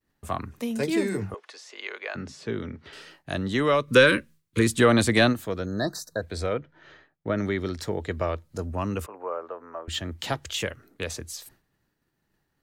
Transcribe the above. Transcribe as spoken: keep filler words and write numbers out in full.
Fun. Thank, Thank you. you. Hope to see you again soon. And you out there, please join us again for the next episode when we will talk about the wonderful world of motion capture. Yes, it's